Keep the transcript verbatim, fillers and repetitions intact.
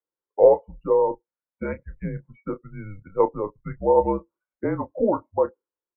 Awesome job. Thank you, Kenny, for stepping in and helping out the Big Llama. And, of course, my